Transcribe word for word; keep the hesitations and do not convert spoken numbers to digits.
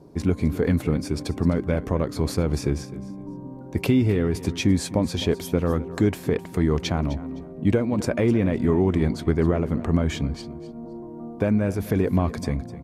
is looking for influencers to promote their products or services. The key here is to choose sponsorships that are a good fit for your channel. You don't want to alienate your audience with irrelevant promotions. Then there's affiliate marketing.